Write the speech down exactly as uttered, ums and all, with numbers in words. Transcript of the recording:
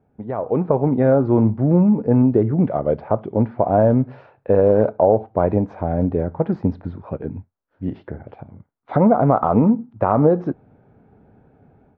Ja, und warum ihr so einen Boom in der Jugendarbeit habt und vor allem äh, auch bei den Zahlen der GottesdienstbesucherInnen, wie ich gehört habe. Fangen wir einmal an damit,